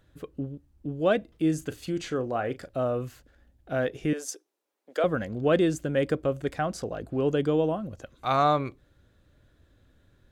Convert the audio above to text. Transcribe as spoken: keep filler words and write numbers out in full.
What is the future like of uh, his governing? What is the makeup of the council like? Will they go along with him? Um,